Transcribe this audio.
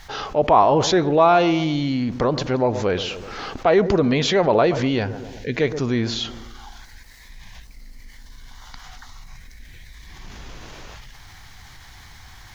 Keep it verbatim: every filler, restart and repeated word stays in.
Opa, eu chego lá e pronto, depois logo vejo. Pá, eu por mim chegava lá e via. E o que é que tu dizes?